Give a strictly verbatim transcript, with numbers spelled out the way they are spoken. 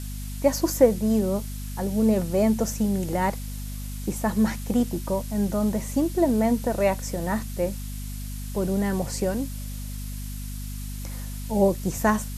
¿Te ha sucedido algún evento similar, quizás más crítico, en donde simplemente reaccionaste por una emoción? O quizás